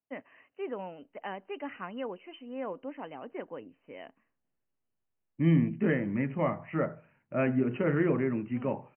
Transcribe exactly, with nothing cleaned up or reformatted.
是这种呃这个行业我确实也有多少了解过一些。嗯，对，没错，是呃有确实有这种机构，